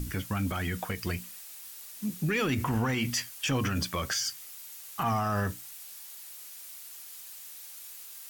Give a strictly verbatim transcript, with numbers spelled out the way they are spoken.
just run by you quickly. Really great children's books are